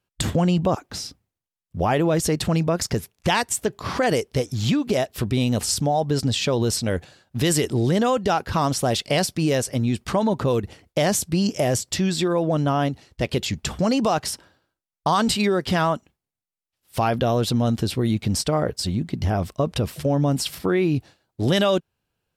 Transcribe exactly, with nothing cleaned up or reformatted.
twenty bucks. Why do I say twenty bucks? Because that's the credit that you get for being a small business show listener. Visit linode.com slash SBS and use promo code S B S two zero one nine. That gets you twenty bucks onto your account. five dollars a month is where you can start. So you could have up to four months free. Linode.